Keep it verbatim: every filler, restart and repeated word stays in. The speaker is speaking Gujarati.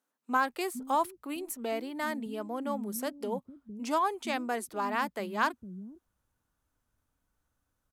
માર્કેસ ઓફ ક્વીન્સબેરીના નિયમોનો મુસદ્દો જ્હોન ચેમ્બર્સ દ્વારા તૈયાર